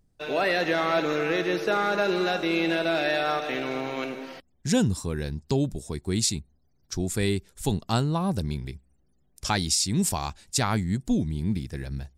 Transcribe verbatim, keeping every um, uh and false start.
任何人都不会归信，除非奉安拉的命令。他以刑罚加于不明理的人们。